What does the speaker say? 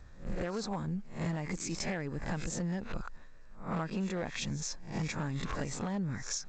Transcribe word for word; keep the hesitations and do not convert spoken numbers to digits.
There was one, and I could see Terry with compass and notebook, marking directions and trying to place landmarks.